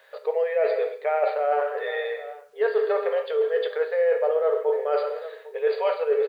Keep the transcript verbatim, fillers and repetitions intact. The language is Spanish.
las comodidades de mi casa, eh, y eso creo que me ha hecho, me ha hecho crecer, valorar un poco más el esfuerzo de mis